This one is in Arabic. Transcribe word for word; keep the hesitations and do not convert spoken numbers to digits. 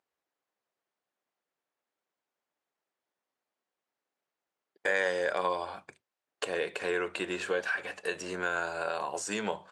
اه آه، كاي- كايروكي ليه شوية حاجات قديمة عظيمة.